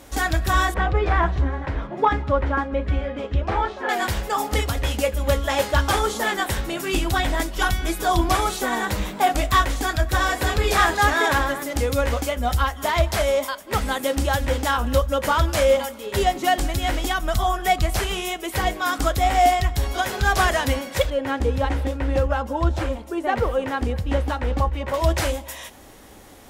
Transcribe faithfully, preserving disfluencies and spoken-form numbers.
Cause a reaction, one touch and me feel the emotion. Now me body get wet like a ocean. Me rewind and drop the slow motion. Every action cause a reaction. I'm in the road but they no act like me. None of them girls they now look up on me. Angel me name me have my own legacy. Beside Marco Den, don't no bother me. Chillin' on the yacht from where I Gucci. Breeze a blowing on me face and me puppy poachy.